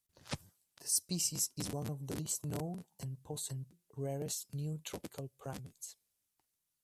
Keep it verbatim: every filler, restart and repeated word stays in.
The species is one of the least known and possibly rarest neotropical primates.